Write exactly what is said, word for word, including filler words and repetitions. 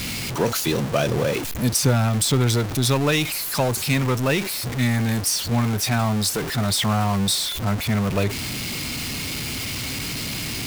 Brookfield, by the way? It's um, so there's a there's a lake called Candlewood Lake, and it's one of the towns that kind of surrounds uh, Candlewood Lake.